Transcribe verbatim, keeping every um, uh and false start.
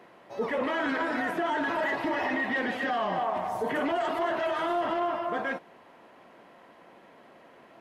وكرمال النساء اللي طلعت فوق الحميديه بالشام، وكرمال اطفال درعا بدنا